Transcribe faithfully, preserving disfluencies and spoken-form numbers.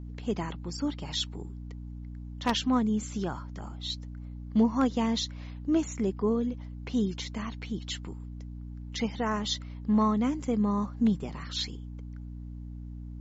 پدر بزرگش بود. چشمانی سیاه داشت. موهایش مثل گل پیچ در پیچ بود. چهرهش مانند ماه می درخشید.